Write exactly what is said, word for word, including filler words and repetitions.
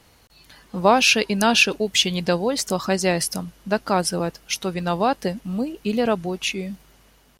Ваше и наше общее недовольство хозяйством доказывает, что виноваты мы или рабочие.